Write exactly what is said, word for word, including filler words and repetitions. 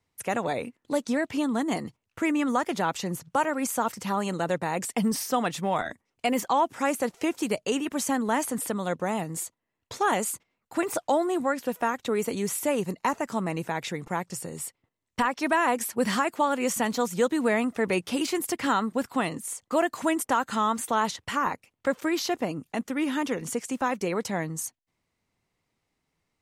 getaway, like European linen, premium luggage options, buttery soft Italian leather bags, and so much more. And is all priced at fifty to eighty percent less than similar brands. Plus, Quince only works with factories that use safe and ethical manufacturing practices. Pack your bags with high-quality essentials you'll be wearing for vacations to come with Quince. Go to quince.com slash pack for free shipping and three sixty-five day returns.